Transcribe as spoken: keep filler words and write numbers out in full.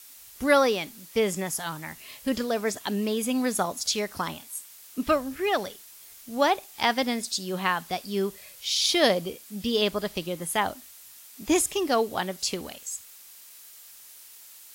brilliant business owner who delivers amazing results to your clients. But really, what evidence do you have that you should be able to figure this out? This can go one of two ways.